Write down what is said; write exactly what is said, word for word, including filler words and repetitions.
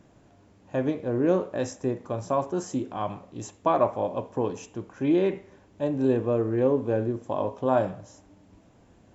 having a real estate consultancy arm is part of our approach to create and deliver real value for our clients